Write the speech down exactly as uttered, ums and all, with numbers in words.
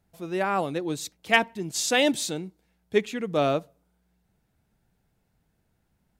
of the island. It was Captain Samson, pictured above.